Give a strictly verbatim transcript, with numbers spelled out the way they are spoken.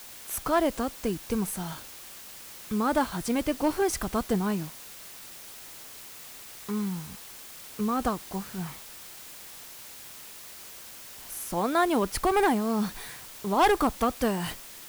疲れたって言ってもさ、まだ始めてごふんしか経ってないよ。うん、まだごふん。そんなに落ち込むなよ。悪かったって